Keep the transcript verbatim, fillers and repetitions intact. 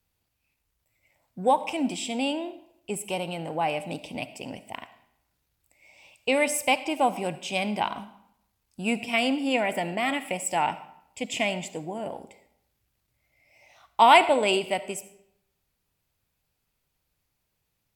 What conditioning is getting in the way of me connecting with that? Irrespective of your gender, you came here as a manifester to change the world. I believe that this